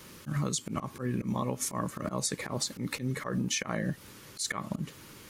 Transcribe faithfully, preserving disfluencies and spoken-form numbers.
Her husband operated a model farm from Elsick House in Kincardineshire, Scotland.